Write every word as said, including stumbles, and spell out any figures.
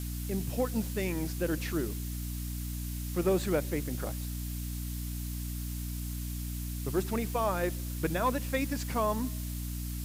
important things that are true for those who have faith in Christ. So verse twenty-five, but now that faith has come,